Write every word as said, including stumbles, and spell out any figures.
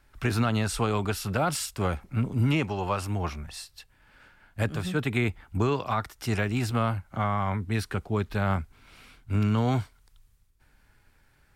признания своего государства ну, не было возможности. Это угу. все-таки был акт терроризма а, без какой-то, ну,